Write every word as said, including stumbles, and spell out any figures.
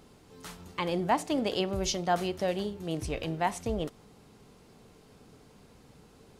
And investing the AverVision W thirty means you're investing in